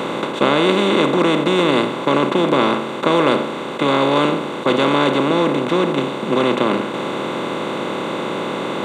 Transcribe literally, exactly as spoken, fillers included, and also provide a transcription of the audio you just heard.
so a yehi e gure diine kono Touba, Kaolack, Tivaouane ko jamaje mawɗi joɗɗi goni toon.